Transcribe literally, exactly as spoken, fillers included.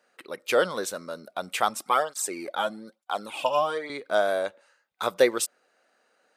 like journalism and, and transparency, and and how uh, have they received